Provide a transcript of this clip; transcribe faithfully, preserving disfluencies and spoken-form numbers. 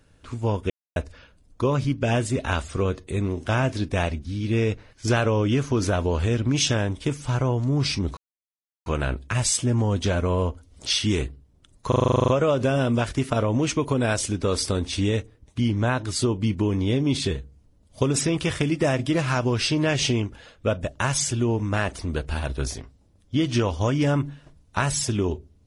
تو واقعیت گاهی بعضی افراد انقدر درگیر ظرایف و ظواهر میشن که فراموش میکنن اصل ماجرا چیه. کار آدم وقتی فراموش بکنه اصل داستان چیه بی مغز و بی بنیه میشه. خلاصه این که خیلی درگیر حواشی نشیم و به اصل و متن بپردازیم. یه جاهایی هم اصل و